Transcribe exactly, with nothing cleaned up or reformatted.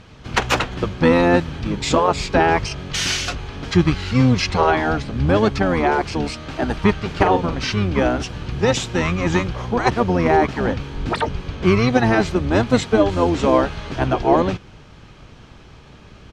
the bed, the exhaust stacks, to the huge tires, the military axles, and the fifty caliber machine guns, this thing is incredibly accurate. It even has the Memphis Belle nose art and the Arlington